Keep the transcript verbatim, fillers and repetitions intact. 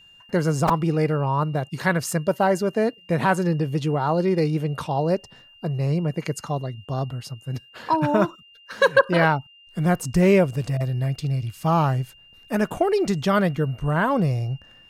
There's a zombie later on that you kind of sympathize with it, that has an individuality. They even call it a name. I think it's called like Bub or something. Oh. Yeah. And that's Day of the Dead in nineteen eighty-five. And according to John Edgar Browning,